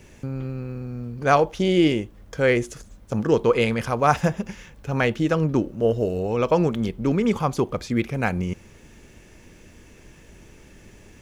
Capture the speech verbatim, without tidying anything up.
แล้วพี่เคยสำรวจตัวเองไหมครับว่าทำไมพี่ต้องดุโมโหแล้วก็หงุดหงิดดูไม่มีความสุขกับชีวิตขนาดนี้